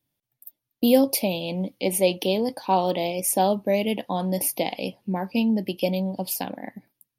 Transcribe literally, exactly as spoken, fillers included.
Beltane is a Gaelic holiday celebrated on this day, marking the beginning of summer.